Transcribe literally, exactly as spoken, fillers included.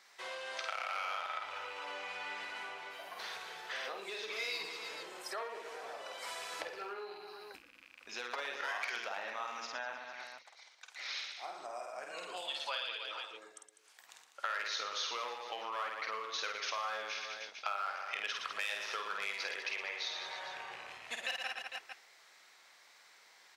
Come get the game. Let's go. Get in the room. Is everybody as sure as I am on this map? I'm not. I don't know. Only slightly later. Alright, so Swill, override code seventy-five, uh, initial command, throw grenades at your teammates.